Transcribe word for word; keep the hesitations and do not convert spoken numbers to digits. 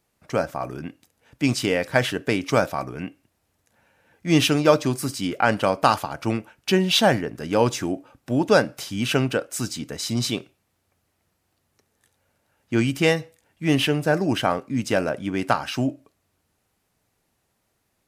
转法轮，并且开始背转法轮。运生要求自己按照大法中真善忍的要求，不断提升着自己的心性。有一天，运生在路上遇见了一位大叔。